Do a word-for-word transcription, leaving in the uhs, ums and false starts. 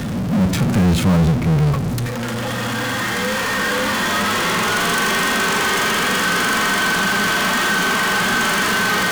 I took that as far as it can go.